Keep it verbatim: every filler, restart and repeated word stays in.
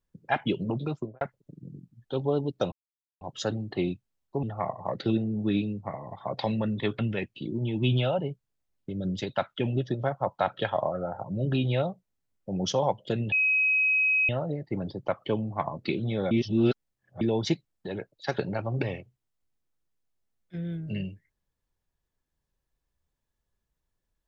áp dụng đúng cái phương pháp đối với với từng học sinh thì có mình họ họ thương viên họ họ thông minh theo kinh về kiểu như ghi nhớ đi, thì mình sẽ tập trung cái phương pháp học tập cho họ là họ muốn ghi nhớ. Còn một số học sinh nhớ ấy, thì mình sẽ tập trung họ kiểu như là ghi ghi logic để xác định ra vấn đề. Ừ. Ừ.